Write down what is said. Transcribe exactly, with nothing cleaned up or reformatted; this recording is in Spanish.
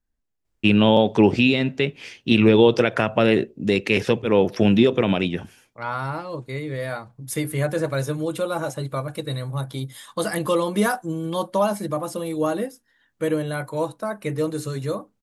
sino crujiente, y luego otra capa de, de queso, pero fundido, pero amarillo. Ah, ok, vea. Sí, fíjate, se parecen mucho las salchipapas que tenemos aquí. O sea, en Colombia no todas las salchipapas son iguales, pero en la costa, que es de donde soy yo.